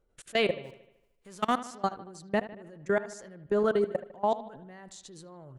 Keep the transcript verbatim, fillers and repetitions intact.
failed. His onslaught was met with address and ability that all but matched his own.